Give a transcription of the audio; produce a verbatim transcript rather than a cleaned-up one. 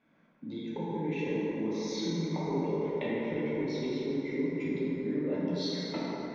The operation was soon called off and Frederick's fleet withdrew to the Levant.